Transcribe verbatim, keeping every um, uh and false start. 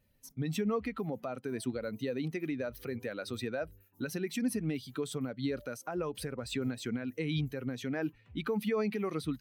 Mencionó que como parte de su garantía de integridad frente a la sociedad, las elecciones en México son abiertas a la observación nacional e internacional y confió en que los resultados